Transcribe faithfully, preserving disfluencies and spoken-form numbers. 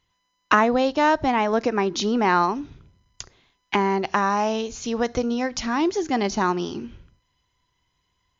I wake up and I look at my Gmail and I see what the New York Times is going to tell me.